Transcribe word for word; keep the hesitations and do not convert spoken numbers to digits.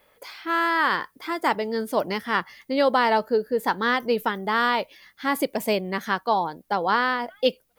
ถ้า ถ้าจ่ายเป็นเงินสดเนี่ยค่ะ นโยบายเราคือ คือสามารถ refund ได้ ห้าสิบเปอร์เซ็นต์ นะคะก่อน แต่ว่าอีก